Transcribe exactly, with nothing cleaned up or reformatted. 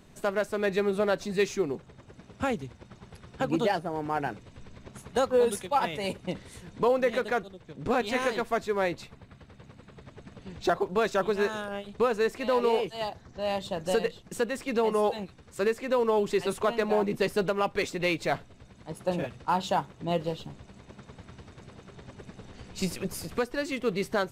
Asta vrea să mergem în zona cincizeci și unu. Haide. Hai cu tot. Ghidează-mă, Maran. Dă cu în spate. Bă, unde căcat? Bă, ce căcat facem aici? Și acum, bă, și acum se... Bă, să deschidă un nou... Dă-i așa, dă-i așa. Să deschidă un nou... Să deschidă un nou ușă și să scoatem mondița și să dăm la pește de aici. Hai stângă. Așa, merge așa. Și îți păstrezi și tu distanța